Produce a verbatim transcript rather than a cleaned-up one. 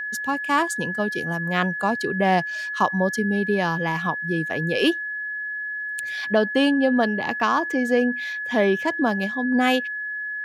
podcast, những câu chuyện làm ngành có chủ đề học multimedia là học gì vậy nhỉ? Đầu tiên như mình đã có teasing thì khách mời ngày hôm nay